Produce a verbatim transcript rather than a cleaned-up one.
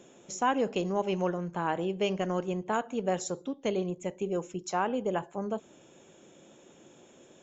È necessario che i nuovi volontari vengano orientati verso tutte le iniziative ufficiali della Fondazione.